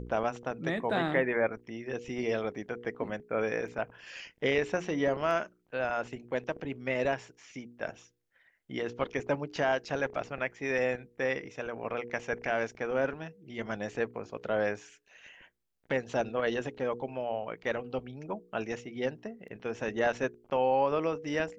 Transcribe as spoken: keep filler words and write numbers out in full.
Está bastante cómica y Neta. divertida, sí, al ratito te comento de esa. Esa se llama Las cincuenta primeras citas. Y es porque esta muchacha le pasa un accidente y se le borra el cassette cada vez que duerme y amanece pues otra vez pensando, ella se quedó como que era un domingo al día siguiente, entonces ella hace todos los días